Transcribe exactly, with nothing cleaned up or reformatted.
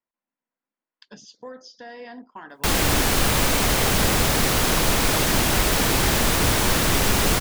A sports day and carnival.